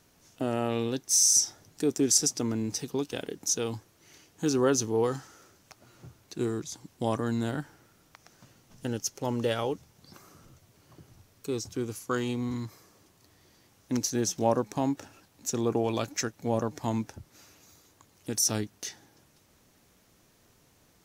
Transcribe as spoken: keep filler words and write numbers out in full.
Uh, let's go through the system and take a look at it. So here's a reservoir. There's water in there, and it's plumbed out. Goes through the frame into this water pump. It's a little electric water pump. It's like